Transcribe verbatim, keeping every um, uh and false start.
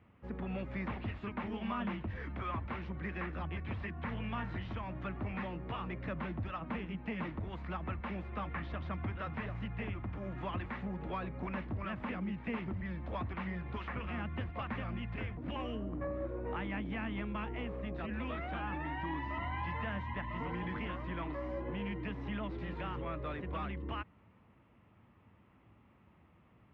C'est pour mon fils qui secourt Mali. Peu à peu j'oublierai le rap et tous ces tours de magie. Les gens veulent qu'on mente pas, mais crèvent l'œil de la vérité. Les grosses larves veulent constant, puis cherchent un peu d'adversité. Le pouvoir, les foudroies, ils connaîtront l'infirmité. deux mille trois, deux mille deux, je ferai un test paternité. Wow. Aïe aïe aïe, M A S, c'est du lourd ça. deux mille douze. Putain, j'espère qu'ils ont minute de silence. Minute de silence, les gars. C'est dans les bacs.